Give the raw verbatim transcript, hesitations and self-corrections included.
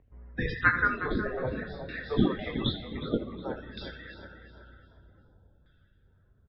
Destacan los árboles, los olivos y los frutales.